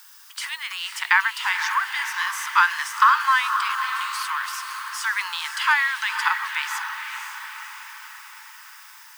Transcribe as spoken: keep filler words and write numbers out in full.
Opportunity to advertise your business on this online daily news source, serving the entire Lake Tahoe Basin.